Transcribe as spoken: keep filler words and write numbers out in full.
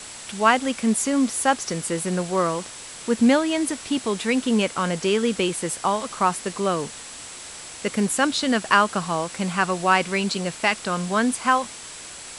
widely consumed substances in the world, with millions of people drinking it on a daily basis all across the globe. The consumption of alcohol can have a wide-ranging effect on one's health.